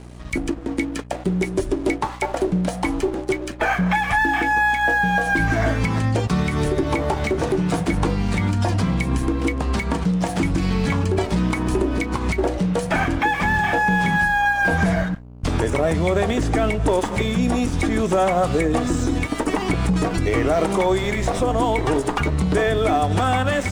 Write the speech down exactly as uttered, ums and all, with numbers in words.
Te traigo de mis cantos y mis ciudades el arco iris sonoro del amanecer.